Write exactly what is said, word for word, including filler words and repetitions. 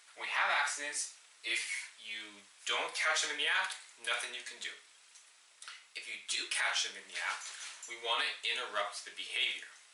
When we have accidents, if you don't catch them in the act, nothing you can do. If you do catch them in the act, we want to interrupt the behavior.